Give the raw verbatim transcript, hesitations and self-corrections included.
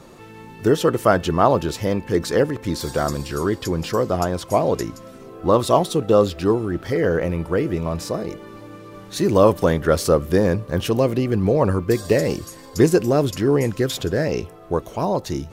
Their certified gemologist handpicks every piece of diamond jewelry to ensure the highest quality. Loves also does jewelry repair and engraving on site. She loved playing dress up then, and she'll love it even more on her big day. Visit Love's Jewelry and Gifts today, where quality